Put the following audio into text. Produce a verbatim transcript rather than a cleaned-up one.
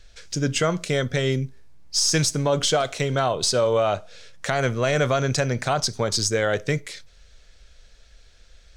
to the Trump campaign since the mugshot came out. So uh, kind of land of unintended consequences there. I think